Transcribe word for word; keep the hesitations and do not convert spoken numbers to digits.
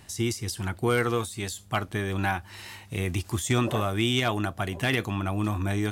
Sí, si es un acuerdo, si es parte de una eh, discusión todavía, una paritaria, como en algunos medios